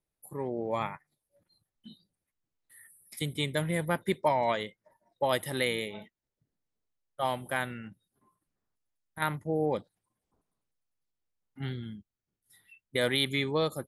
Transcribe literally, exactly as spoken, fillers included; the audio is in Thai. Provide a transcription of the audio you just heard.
ครัวจริงๆต้องเรียกว่าพี่ปอยปอยทะเลตอมกันห้ามพูดอืมเดี๋ยวรีวิวเวอร์เขา